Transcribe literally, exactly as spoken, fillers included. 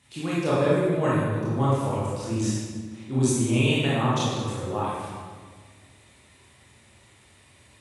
She waked up every morning with the one thought of pleasing. It was the aim and object of her life.